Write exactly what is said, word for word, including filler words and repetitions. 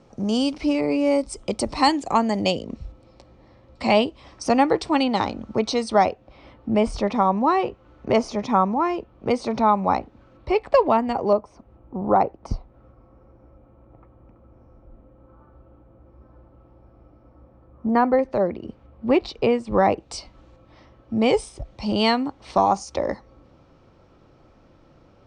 need periods? It depends on the name. Okay, so number twenty-nine, which is right? Mister Tom White, Mister Tom White, Mister Tom White. Pick the one that looks right. Number thirty, which is right? Miss Pam Foster.